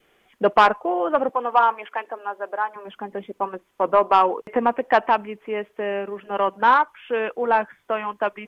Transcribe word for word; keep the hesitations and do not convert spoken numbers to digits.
do parku. Zaproponowałam mieszkańcom na zebraniu, mieszkańcom się pomysł spodobał. Tematyka tablic jest różnorodna. Przy ulach stoją tablice